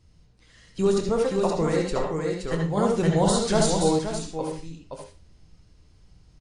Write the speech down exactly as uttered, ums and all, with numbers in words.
He was the perfect was operator, operator and one of the most trustworthy of, of